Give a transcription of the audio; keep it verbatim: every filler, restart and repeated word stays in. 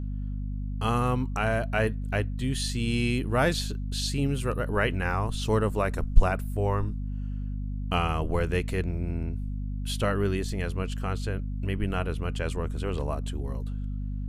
Um, I, I, I do see Rise seems r- right now sort of like a platform uh, where they can start releasing as much content, maybe not as much as World, because there was a lot to World.